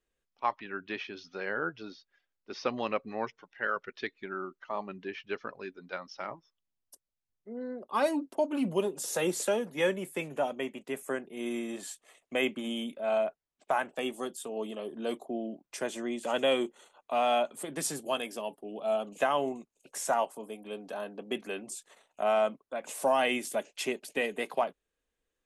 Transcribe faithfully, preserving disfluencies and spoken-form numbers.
popular dishes there. Does does someone up north prepare a particular common dish differently than down south? Mm, I probably wouldn't say so. The only thing that may be different is maybe uh, fan favorites or you know local treasuries. I know uh, for, this is one example. Um, down south of England and the Midlands, um, like fries, like chips, they're they're quite